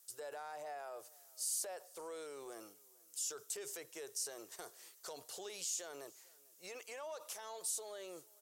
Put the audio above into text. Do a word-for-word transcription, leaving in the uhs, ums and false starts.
that I have sat through and certificates and completion. And you, you know what counseling